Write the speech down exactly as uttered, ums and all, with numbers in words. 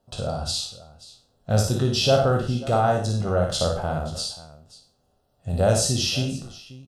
to us. As the Good Shepherd, he guides and directs our paths. And as his sheep,